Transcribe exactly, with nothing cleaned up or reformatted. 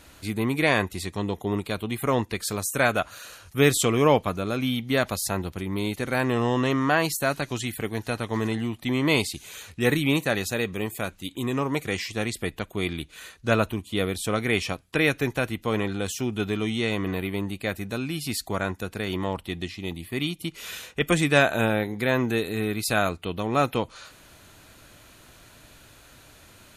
dei migranti. Secondo un comunicato di Frontex, la strada verso l'Europa dalla Libia, passando per il Mediterraneo, non è mai stata così frequentata come negli ultimi mesi. Gli arrivi in Italia sarebbero infatti in enorme crescita rispetto a quelli dalla Turchia verso la Grecia. Tre attentati poi nel sud dello Yemen rivendicati dall'ISIS, quarantatré i morti e decine di feriti, e poi si dà eh, grande eh, risalto da un lato